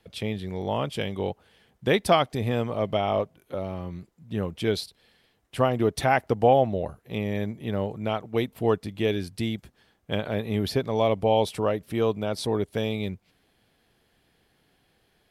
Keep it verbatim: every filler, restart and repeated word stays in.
changing the launch angle. They talked to him about, um, you know, just trying to attack the ball more and, you know, not wait for it to get as deep. And, and he was hitting a lot of balls to right field and that sort of thing. And